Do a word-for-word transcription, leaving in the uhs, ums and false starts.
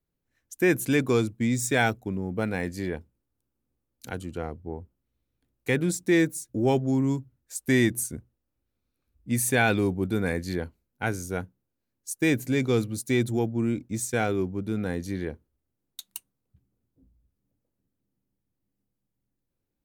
Steeti Lagos bụ isi akụ na ụba Naịjirịa. Ajụjụ abụọ. Kedu steeti ghọgburu steeti isi ala obodo Naịjirịa? Azịza: Steeti Lagos bụ steeti ghọgburu isi ala obodo Naịjirịa.